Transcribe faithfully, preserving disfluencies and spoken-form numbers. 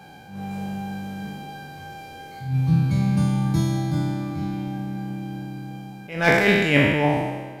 En aquel tiempo